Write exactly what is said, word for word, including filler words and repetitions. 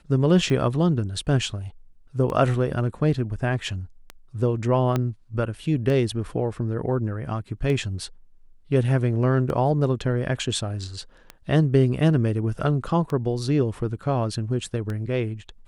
The militia of London especially, though utterly unacquainted with action, though drawn but a few days before from their ordinary occupations, yet having learned all military exercises, and being animated with unconquerable zeal for the cause in which they were engaged,